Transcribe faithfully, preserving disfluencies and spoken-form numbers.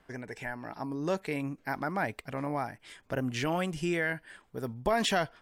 looking at the camera. I'm looking at my mic. I don't know why, but I'm joined here with a bunch of